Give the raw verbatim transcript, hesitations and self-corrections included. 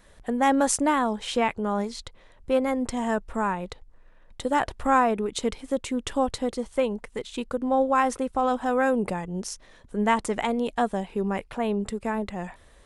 And there must now, she acknowledged, be an end to her pride, to that pride which had hitherto taught her to think that she could more wisely follow her own guidance than that of any other who might claim to guide her.